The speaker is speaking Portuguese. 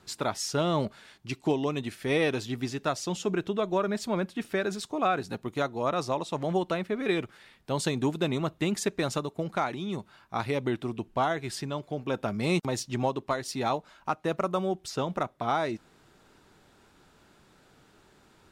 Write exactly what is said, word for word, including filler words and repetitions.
extração, de colônia de férias, de visitação, sobretudo agora nesse momento de férias escolares, né? Porque agora as aulas só vão voltar em fevereiro. Então, sem dúvida nenhuma, tem que ser pensado com carinho a reabertura do parque, se não completamente, mas de modo parcial, até para dar uma opção para pais.